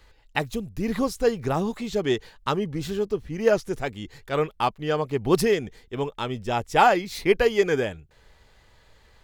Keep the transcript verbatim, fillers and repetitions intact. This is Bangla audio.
একজন দীর্ঘস্থায়ী গ্রাহক হিসাবে, আমি বিশেষত ফিরে আসতে থাকি কারণ আপনি আমাকে বোঝেন এবং আমি যা চাই সেটাই এনে দেন।